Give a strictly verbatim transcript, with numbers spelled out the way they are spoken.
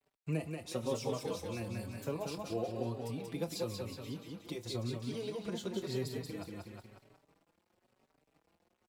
Ναι, ναι, θα δώσω αυτό. Ναι, ναι, ναι. Θέλω να σου πω ότι πήγα στη Θεσσαλονίκη και η Θεσσαλονίκη είχε λίγο περισσότερη ζέστη από την Αθήνα.